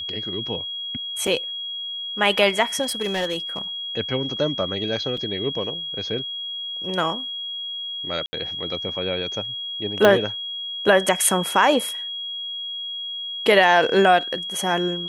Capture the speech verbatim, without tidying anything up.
¿Qué grupo? Sí, Michael Jackson, su primer disco. Es pregunta trampa. Michael Jackson no tiene grupo, ¿no? Es él. No, Vale, pues pues entonces he fallado, ya está. ¿Quién, quién los, era? los Jackson Five, que era, los, o sea,